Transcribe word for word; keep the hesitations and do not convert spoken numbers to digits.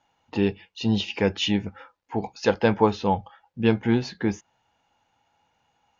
significative pour certains poissons, bien plus que